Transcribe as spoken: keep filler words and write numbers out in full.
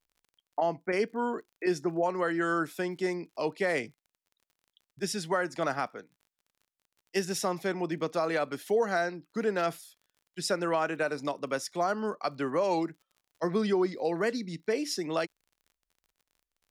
on paper is the one where you're thinking, okay, this is where it's going to happen. Is the San Fermo di Battaglia beforehand good enough to send a rider that is not the best climber up the road? Or will Joey already be pacing like